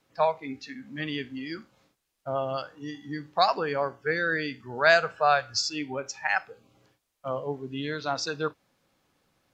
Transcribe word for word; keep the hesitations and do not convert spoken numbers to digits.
talking to many of you, uh, you, you probably are very gratified to see what's happened uh, over the years. And I said there